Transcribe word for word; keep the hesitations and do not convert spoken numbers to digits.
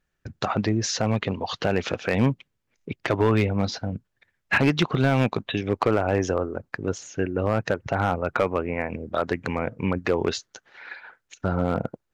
تحضير السمك المختلفة، فاهم؟ الكابوريا مثلا. الحاجات دي كلها ما كنتش باكلها، عايز اقول لك، بس اللي هو اكلتها على كبر يعني بعد الجما- ما اتجوزت.